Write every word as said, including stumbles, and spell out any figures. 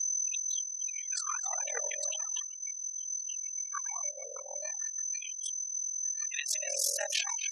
It is essential